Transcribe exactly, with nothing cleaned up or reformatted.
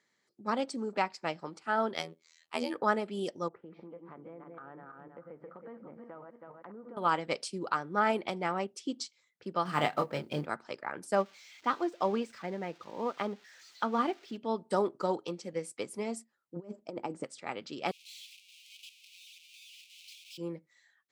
wanted to move back to my hometown and I didn't want to be location dependent on the physical business. So I moved a lot of it to online and now I teach people how to open indoor playgrounds. So that was always kind of my goal. And a lot of people don't go into this business with an exit strategy. And